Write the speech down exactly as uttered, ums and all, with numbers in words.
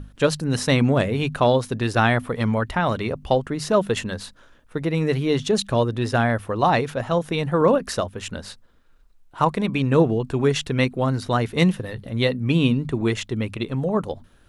Just in the same way, he calls the desire for immortality a paltry selfishness, forgetting that he has just called the desire for life a healthy and heroic selfishness. How can it be noble to wish to make one's life infinite and yet mean to wish to make it immortal?